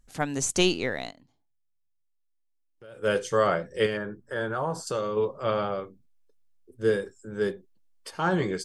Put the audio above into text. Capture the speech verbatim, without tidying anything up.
from the state you're in. That's right. And and also uh, the the timing is